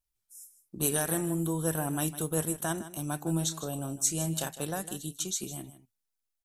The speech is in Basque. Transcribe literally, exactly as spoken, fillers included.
Bigarren Mundu Gerra amaitu berritan emakumezkoen ontzien txapelak iritsi ziren.